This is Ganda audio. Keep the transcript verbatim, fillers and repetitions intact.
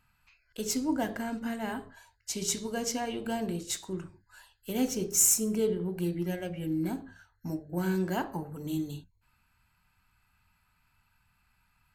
Ekibuga Kampala kye kibuga kya Uganda ekikulu era kye kisinga ebibuga ebirala byonna mu ggwanga obunene.